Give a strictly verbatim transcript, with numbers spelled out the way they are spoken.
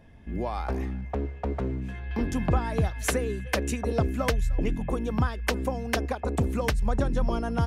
Why? Mtu mbaya, say, katili la flows. Niko kwenye microphone na kata tu flows. Majanja mwana na